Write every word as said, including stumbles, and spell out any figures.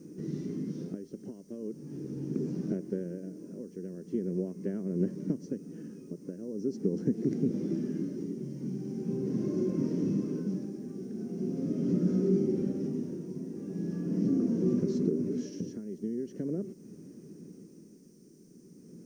I used to pop out at the Orchard M R T and then walk down, and then I was like, what the hell is this building? Chinese New Year's coming up.